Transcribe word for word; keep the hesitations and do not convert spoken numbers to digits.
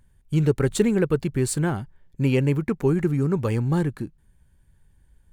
இந்த பிரச்சனைங்கள பத்தி பேசுனா நீ என்னை விட்டு போயிடுவியோன்னு பயமா இருக்கு.